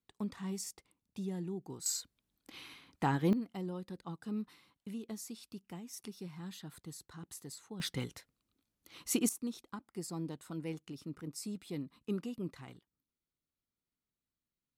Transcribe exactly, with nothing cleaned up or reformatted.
und heißt Dialogus. Darin erläutert Ockham, wie er sich die geistliche Herrschaft des Papstes vorstellt. Sie ist nicht abgesondert von weltlichen Prinzipien, im Gegenteil.